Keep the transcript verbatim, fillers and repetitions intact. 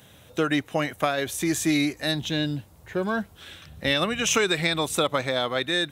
thirty point five c c engine trimmer. And let me just show you the handle setup I have. I did